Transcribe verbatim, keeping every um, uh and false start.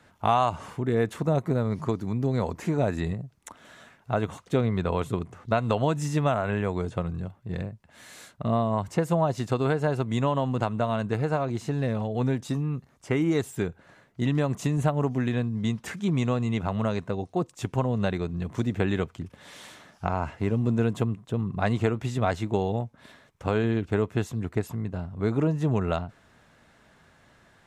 아, 우리 애 초등학교 가면 그것도 운동회 어떻게 가지? 아주 걱정입니다, 벌써부터. 난 넘어지지만 않으려고요, 저는요. 예. 어, 최송아 씨, 저도 회사에서 민원 업무 담당하는데 회사 가기 싫네요. 오늘 진, 제이에스, 일명 진상으로 불리는 민, 특이 민원인이 방문하겠다고 꽃 짚어놓은 날이거든요. 부디 별일 없길. 아, 이런 분들은 좀, 좀 많이 괴롭히지 마시고 덜 괴롭혔으면 좋겠습니다. 왜 그런지 몰라.